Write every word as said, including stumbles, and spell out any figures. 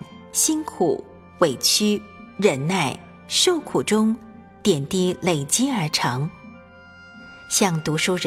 辛苦、委屈、忍耐、受苦中点滴累积而成。像读书人